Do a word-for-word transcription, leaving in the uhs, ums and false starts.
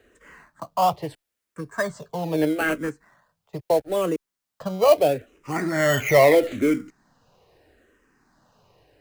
for artists from Tracey Ullman and Madness to Bob Marley. And Robbo. Hi there, Charlotte. Good